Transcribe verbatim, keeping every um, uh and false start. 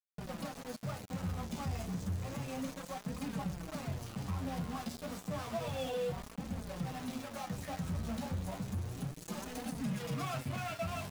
The blessing is right when I'm playing. And I ain't niggas like the two fucking plans. I'm on one to the sound. Oh! And I need about the sex with the whole fuck.